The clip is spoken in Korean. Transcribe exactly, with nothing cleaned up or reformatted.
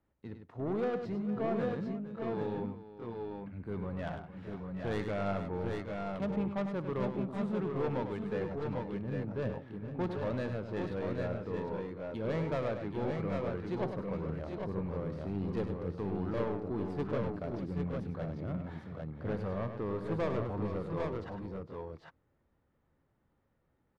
이제 보여진 거는 또 그 뭐냐 그 뭐냐 저희가 뭐 저희가 캠핑 컨셉으로 옥수수를 구워 먹을 때 같이 먹긴 했는데 그 전에 사실 저희가 또 저희가 여행 가가지고 그런 걸 찍었었거든요. 그런 것이 이제부터 또 올라오고 있을 거니까 지금 이 순간이면. 그래서 또 수박을 거기서 또